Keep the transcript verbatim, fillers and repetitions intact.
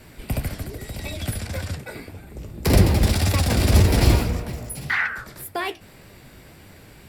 Spike